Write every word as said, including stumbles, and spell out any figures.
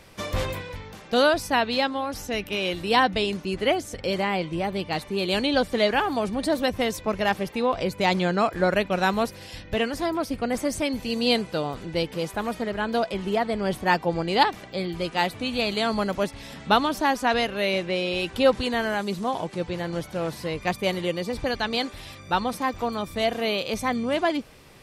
Todos sabíamos eh, que el día veintitrés era el Día de Castilla y León y lo celebrábamos muchas veces porque era festivo. Este año no, lo recordamos, pero no sabemos si con ese sentimiento de que estamos celebrando el día de nuestra comunidad, el de Castilla y León. Bueno, pues vamos a saber eh, de qué opinan ahora mismo o qué opinan nuestros eh, castellanos y leoneses, pero también vamos a conocer eh, esa nueva edición